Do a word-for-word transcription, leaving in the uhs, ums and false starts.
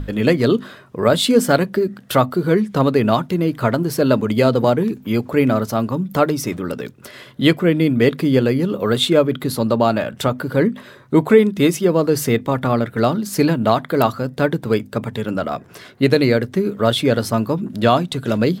இந்நிலையில் ரஷ்ய சரக்கு ட்ரக்குகள் தமது நாட்டினை கடந்து செல்ல முடியாதவாறு யுக்ரைன் அரசாங்கம் தடை செய்துள்ளது. யுக்ரைனின் மேற்கு எல்லையில் ரஷ்யாவிற்கு சொந்தமான ட்ரக்குகள் உக்ரைன் தேசியவாத செயற்பாட்டாளர்களால் சில நாட்களாக தடுத்து வைக்கப்பட்டிருந்தன. இதனையடுத்து ரஷ்ய அரசாங்கம் ஞாயிற்றுக்கிழமை